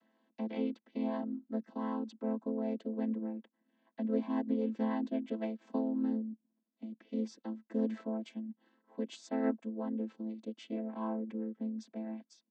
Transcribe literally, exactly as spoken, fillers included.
At eight p m the clouds broke away to windward, and we had the advantage of a full moon, a piece of good fortune which served wonderfully to cheer our drooping spirits.